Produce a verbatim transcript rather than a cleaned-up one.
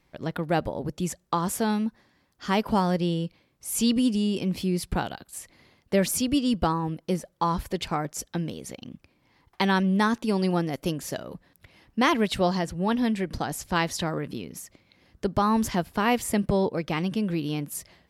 like a rebel with these awesome, high-quality C B D-infused products. Their C B D balm is off the charts amazing. And I'm not the only one that thinks so. Mad Ritual has one hundred plus five-star reviews. The balms have five simple organic ingredients,